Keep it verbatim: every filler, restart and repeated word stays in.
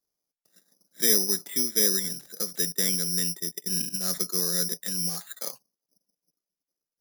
There were two variants of the danga minted in Novgorod and Moscow.